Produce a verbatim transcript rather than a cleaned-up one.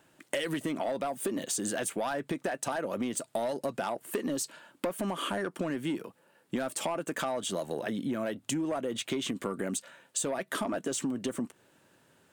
everything all about fitness. Is That's why I picked that title. I mean, it's all about fitness, but from a higher point of view. You know, I've taught at the college level. I, you know, I do a lot of education programs, so I come at this from a different